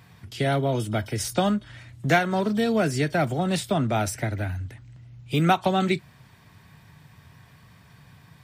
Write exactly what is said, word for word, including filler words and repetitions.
ترکیه و ازبکستان در مورد وضعیت افغانستان بحث کردند. این مقام امریکا